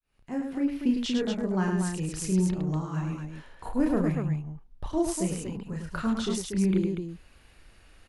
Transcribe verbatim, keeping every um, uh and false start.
Every feature of the landscape seemed alive, quivering, pulsating with conscious beauty.